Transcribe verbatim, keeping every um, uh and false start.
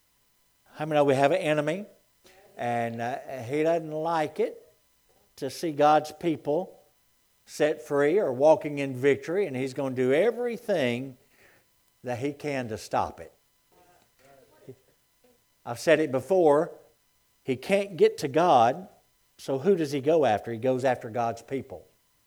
How many know we have an enemy? And uh, he doesn't like it to see God's people set free or walking in victory, and he's going to do everything that he can to stop it. I've said it before, he can't get to God, so who does he go after? He goes after God's people.